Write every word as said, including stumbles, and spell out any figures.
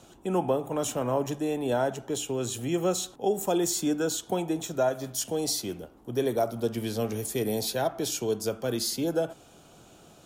e no Banco Nacional de D N A de pessoas vivas ou falecidas com identidade desconhecida. O delegado da Divisão de Referência à Pessoa Desaparecida